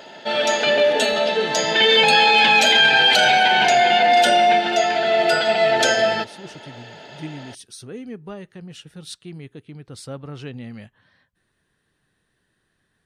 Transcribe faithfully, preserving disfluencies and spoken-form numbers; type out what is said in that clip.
Слушатели делились своими байками, шоферскими какими-то соображениями.